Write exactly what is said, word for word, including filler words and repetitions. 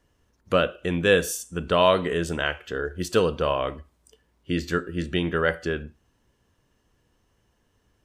But in this, the dog is an actor. He's still a dog. He's he's being directed